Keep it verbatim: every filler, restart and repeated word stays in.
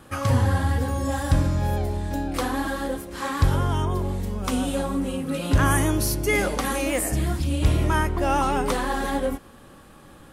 God of love, God of power, the only reason I am still here, I am still here. My God. God of